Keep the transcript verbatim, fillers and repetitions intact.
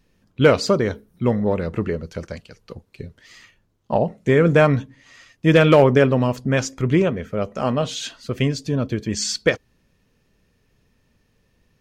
lösa det långvariga problemet helt enkelt. Och ja, det är väl den, det är den lagdel de har haft mest problem med, för att annars så finns det ju naturligtvis spets.